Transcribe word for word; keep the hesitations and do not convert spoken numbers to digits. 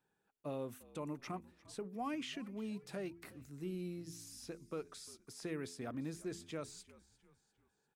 of Donald Trump. So why should we take these books seriously? I mean, is this just